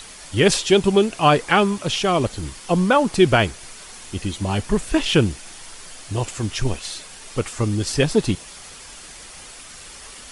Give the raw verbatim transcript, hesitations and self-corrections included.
Yes, gentlemen, I am a charlatan, a mountebank. It is my profession, not from choice, but from necessity.